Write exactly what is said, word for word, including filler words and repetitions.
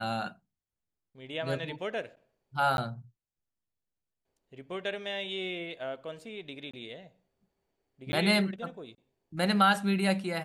हाँ। मीडिया माने देखो। रिपोर्टर। हाँ। रिपोर्टर में ये अ, कौन सी डिग्री ली है? डिग्री मैंने लेनी पड़ती है ना कोई। मैंने मास मीडिया किया है।